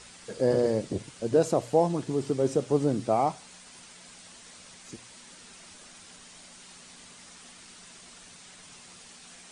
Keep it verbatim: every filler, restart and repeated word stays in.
É, é dessa forma que você vai se aposentar.